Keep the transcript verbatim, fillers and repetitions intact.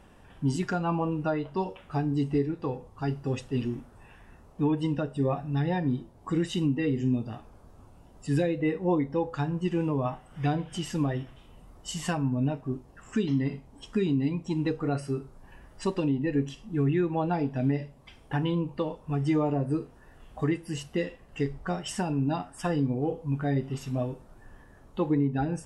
身近な問題と感じていると回答している。老人たちは悩み苦しんでいるのだ。取材で多いと感じるのは団地住まい、資産もなく低い、ね、低い年金で暮らす、外に出る余裕もないため他人と交わらず孤立して結果悲惨な最後を迎えてしまう。特に男性